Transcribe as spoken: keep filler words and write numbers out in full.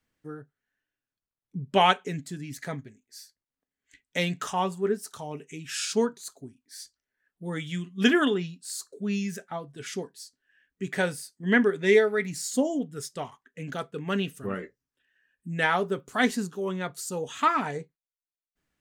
bought into these companies and cause what is called a short squeeze, where you literally squeeze out the shorts. Because remember, they already sold the stock and got the money from right. it. Now the price is going up so high